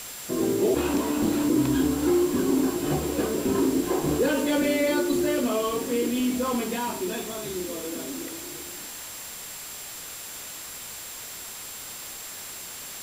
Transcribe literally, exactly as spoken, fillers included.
Jag ska be att du stämmer upp i lite om en gaffel. Det är fan ingen bra det där.